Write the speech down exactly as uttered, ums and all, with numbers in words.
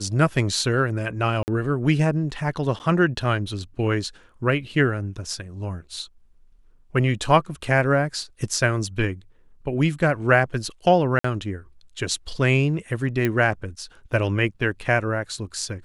"There's nothing, sir, in that Nile River we hadn't tackled a hundred times as boys right here on the Saint Lawrence. When you talk of cataracts, it sounds big, but we've got rapids all around here, just plain everyday rapids that'll make their cataracts look sick.